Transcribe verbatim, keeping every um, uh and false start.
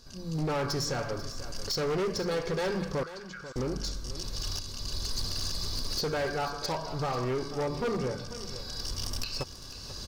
ninety-seven. So we need to make an endpoint adjustment to make that top value one hundred.